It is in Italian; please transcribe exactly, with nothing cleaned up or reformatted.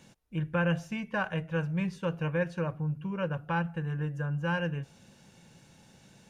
Il parassita è trasmesso attraverso la puntura da parte delle zanzare del